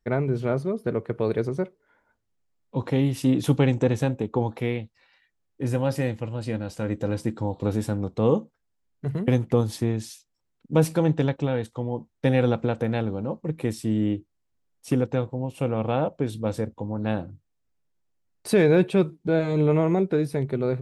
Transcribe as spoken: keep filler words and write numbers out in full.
grandes rasgos de lo que podrías hacer. Ok, sí, súper interesante. Como que es demasiada información. Hasta ahorita la estoy como procesando todo. Ujú. Pero entonces, básicamente la clave es como tener la plata en algo, ¿no? Porque si, si la tengo como solo ahorrada, pues va a ser como nada. Sí, de hecho, eh, en lo normal te dicen que lo dejes